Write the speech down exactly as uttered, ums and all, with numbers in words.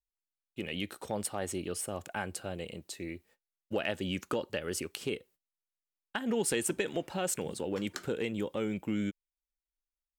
you know, you could quantize it yourself and turn it into whatever you've got there as your kit. And also, it's a bit more personal as well when you put in your own groove